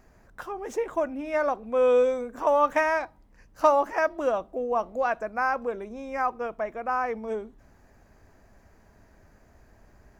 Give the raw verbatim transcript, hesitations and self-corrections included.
เขาไม่ใช่คนเหี้ยหรอกมึงเขาแค่เขาแค่เบื่อกูอ่ะกูอาจจะน่าเบื่อหรืองี่เง่าเกินไปก็ได้มึง